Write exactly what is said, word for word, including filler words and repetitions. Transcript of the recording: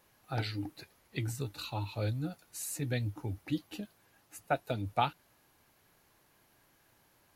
Ajoute Exotra Run, Sebenco Peak, Stanton Park.